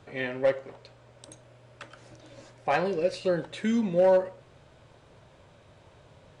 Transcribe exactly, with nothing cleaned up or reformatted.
and right clicked. Finally, let's learn two more